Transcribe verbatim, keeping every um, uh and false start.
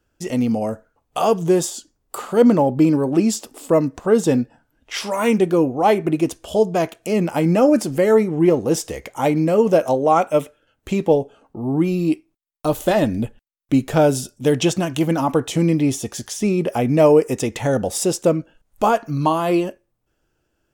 anymore of this criminal being released from prison, trying to go right, but he gets pulled back in. I know it's very realistic. I know that a lot of people re-offend because they're just not given opportunities to succeed. I know it's a terrible system, but my